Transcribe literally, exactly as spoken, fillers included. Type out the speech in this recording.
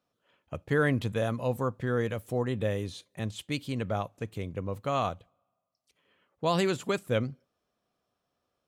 appearing to them over a period of forty days and speaking about the kingdom of God. While he was with them,